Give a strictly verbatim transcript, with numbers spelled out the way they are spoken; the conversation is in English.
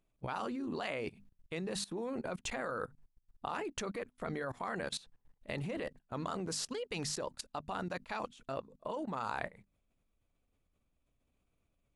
While you lay in this swoon of terror, I took it from your harness and hid it among the sleeping silks upon the couch of Oh My.